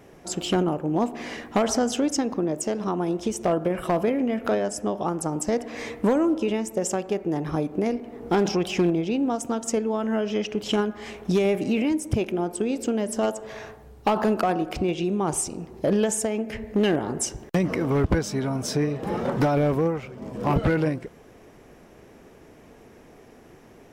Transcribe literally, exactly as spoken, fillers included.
Սության առումով հարցազրույց ենք ունեցել համայնքից տարբեր խավեր ներկայացնող անձանց հետ, որոնք իրենց տեսակետն են հայտնել ընտրություններին մասնակցելու անհրաժեշտության եւ իրենց թեկնածուից ունեցած ակնկալիքների մասին։ Լսենք նրանց։ Մենք որպես իրանցի դարավոր ապրել ենք